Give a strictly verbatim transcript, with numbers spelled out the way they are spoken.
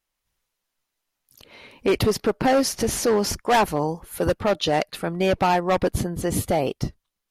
It was proposed to source gravel for the project from nearby Robertson's estate.